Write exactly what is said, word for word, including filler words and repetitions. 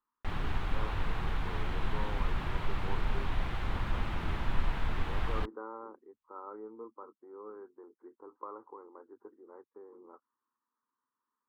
Ahorita estaba viendo el partido de- del Crystal Palace con el Manchester United en la